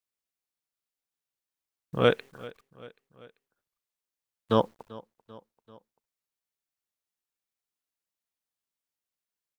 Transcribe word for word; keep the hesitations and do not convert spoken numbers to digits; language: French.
Ouais, ouais, ouais, ouais. Non, non, non, non.